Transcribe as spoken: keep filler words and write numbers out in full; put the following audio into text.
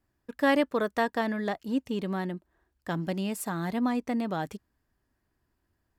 ജോലിക്കാരെ പുറത്താക്കാനുള്ള ഈ തീരുമാനം കമ്പനിയെ സാരമായി തന്നെ ബാധി